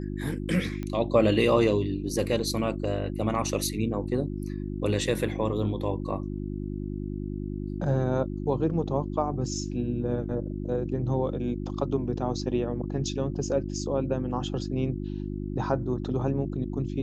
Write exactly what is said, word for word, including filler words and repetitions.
توقع للاي اي او الذكاء الاصطناعي ك- كمان عشر سنين او كده، ولا شايف الحوار غير متوقع؟ آه هو غير متوقع، بس ال- آه، لأن هو التقدم بتاعه سريع، وما كانش لو أنت سألت السؤال ده من عشر سنين لحد وقلت له هل ممكن يكون في